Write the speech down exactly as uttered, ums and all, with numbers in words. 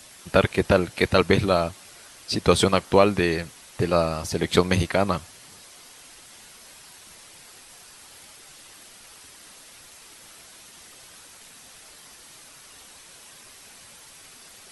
Contar qué tal, qué tal ves la situación actual de, de la selección mexicana.